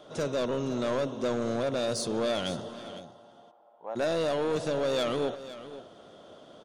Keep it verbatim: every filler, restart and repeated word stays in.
تذرن ودا ولا سواعا ولا يغوث ويعوق